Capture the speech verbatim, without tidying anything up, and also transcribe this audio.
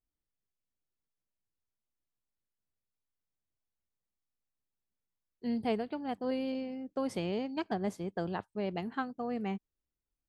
Ừ, thì nói chung là tôi tôi sẽ nhất định là sẽ tự lập về bản thân tôi mà.